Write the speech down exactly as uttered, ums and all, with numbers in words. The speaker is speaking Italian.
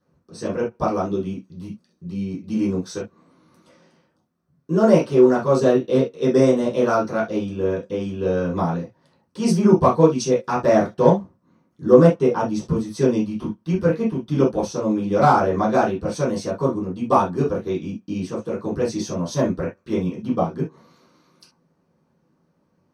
sempre parlando di, di, di, di Linux. Non è che una cosa è, è bene e l'altra è il, è il male. Chi sviluppa codice aperto lo mette a disposizione di tutti perché tutti lo possano migliorare. Magari persone si accorgono di bug, perché i, i software complessi sono sempre pieni di bug,